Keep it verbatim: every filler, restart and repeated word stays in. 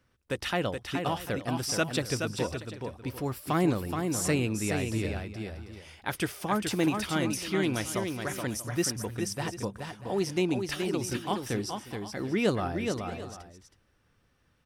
the title, the, title, the author, the and the subject, and the subject of, the of the book before finally, finally saying, the, saying idea. the idea. After far After too many far times too many hearing myself hearing reference myself this book and that book, book, always naming always titles and authors, authors, I realized, realized